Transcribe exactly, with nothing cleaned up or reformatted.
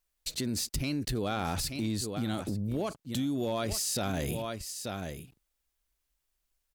questions tend to ask tend is, to you know, ask what is, do I say? Do I say?